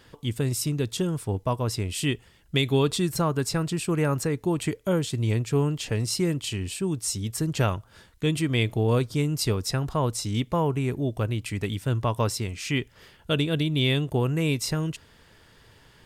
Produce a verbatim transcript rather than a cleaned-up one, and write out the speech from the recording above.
一份新的政府报告显示，美国制造的枪支数量在过去二十年中呈现指数级增长。根据美国烟酒枪炮及爆裂物管理局的一份报告显示，二零二零年国内枪